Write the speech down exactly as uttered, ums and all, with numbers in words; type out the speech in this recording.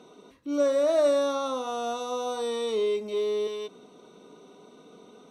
ले आएंगे।